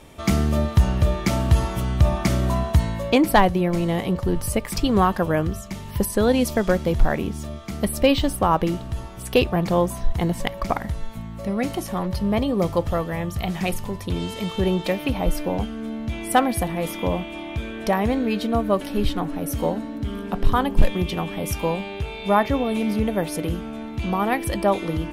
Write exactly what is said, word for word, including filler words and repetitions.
Inside the arena includes six team locker rooms, facilities for birthday parties, a spacious lobby, skate rentals, and a snack bar. The rink is home to many local programs and high school teams, including Durfee High School, Somerset High School, Diamond Regional Vocational High School, Apponequet Regional High School, Roger Williams University, Monarchs Adult League,